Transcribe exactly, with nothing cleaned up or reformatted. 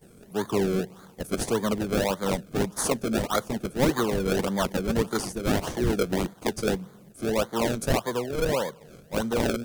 local, if they're still going to be there, but something that I think of regularly, and I'm like, I wonder if this is the last year that we get to feel like we're on top of the world. And then